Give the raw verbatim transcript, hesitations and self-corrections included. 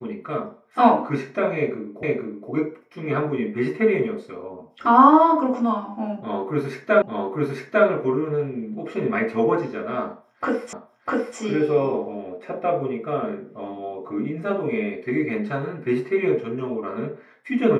보니까 어. 그 식당의 그, 고, 그 고객 중에 한 분이 베지테리언이었어. 아, 그렇구나. 어. 어, 그래서 식당, 어, 그래서 식당을 고르는 옵션이 많이 적어지잖아. 그치, 그치. 그래서 어, 찾다 보니까 어, 그 인사동에 되게 괜찮은 베지테리언 전용으로 하는 퓨전